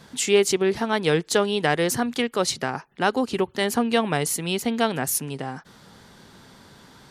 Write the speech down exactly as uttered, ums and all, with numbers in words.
주의 집을 향한 열정이 나를 삼킬 것이다 라고 기록된 성경 말씀이 생각났습니다.